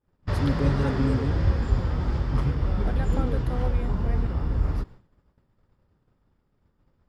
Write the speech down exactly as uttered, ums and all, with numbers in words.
Si me pueden dar algún número. Hola, Pablo, todo bien, bueno.